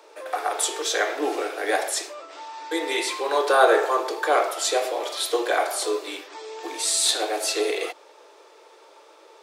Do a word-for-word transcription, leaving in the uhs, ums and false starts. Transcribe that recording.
al Super Saiyan Blue, eh, ragazzi. Quindi si può notare quanto cazzo sia forte sto cazzo di Whis, ragazzi. È